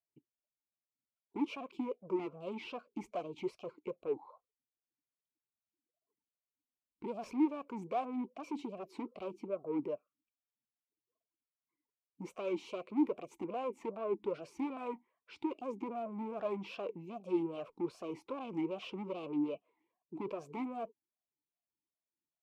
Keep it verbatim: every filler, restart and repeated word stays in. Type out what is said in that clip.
Очерки главнейших исторических эпох. Предисловие к изданию тысяча девятьсот третьего года. Настоящая книга представляет собой то же самое, что издано в нее раньше введение в курс истории новейшего времени, год издания